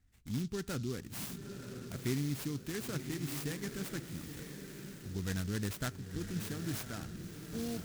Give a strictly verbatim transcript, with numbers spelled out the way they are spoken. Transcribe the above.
e importadores. A feira iniciou terça-feira e segue até esta quinta. O governador destaca o potencial do estado. O